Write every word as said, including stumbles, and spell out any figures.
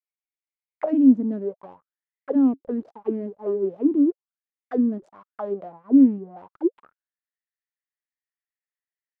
Fighting's another thought. I don't personally always hate it, unless I find a really like it.